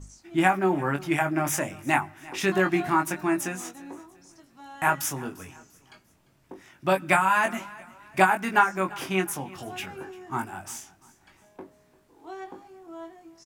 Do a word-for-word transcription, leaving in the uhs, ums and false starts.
You have no worth, you have no say. Now, should there be consequences? Absolutely. But God, God did not go cancel culture on us.